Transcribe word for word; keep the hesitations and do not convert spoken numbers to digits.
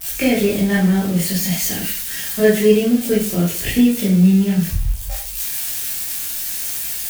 gyrru yn aml wythnos nesaf, ond dwi ddim yn gwybod pryd yn union.